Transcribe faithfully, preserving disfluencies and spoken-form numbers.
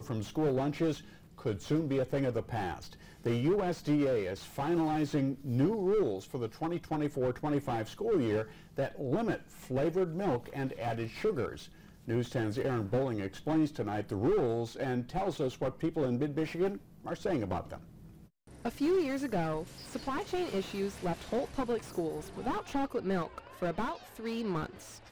from school lunches could soon be a thing of the past. The U S D A is finalizing new rules for the twenty twenty-four twenty-five school year that limit flavored milk and added sugars. News ten's Aaron Bowling explains tonight the rules and tells us what people in mid-Michigan are saying about them. A few years ago, supply chain issues left Holt Public Schools without chocolate milk for about three months.